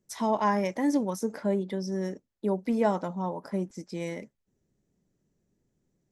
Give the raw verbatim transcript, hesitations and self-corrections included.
超 I 耶，但是我是可以，就是有必要的话，我可以直接